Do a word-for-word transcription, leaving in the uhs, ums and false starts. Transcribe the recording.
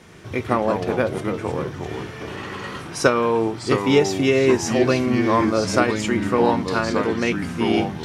it kind of like Tibet's controller. So, so if the S V A is holding on the side street for a long time, it'll make the